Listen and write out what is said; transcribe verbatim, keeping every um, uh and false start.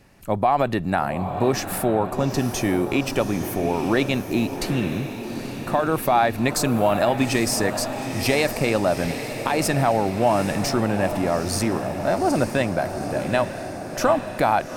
Obama did nine, Bush four, Clinton two, H W four, Reagan eighteen, Carter five, Nixon one, L B J six, J F K eleven, Eisenhower one, and Truman and F D R zero. That wasn't a thing back in the day. Now, Trump got